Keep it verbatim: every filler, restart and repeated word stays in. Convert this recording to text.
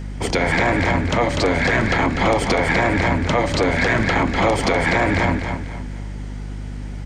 After hand pump, after hand pump, after hand pump, after hand pump, after hand pump.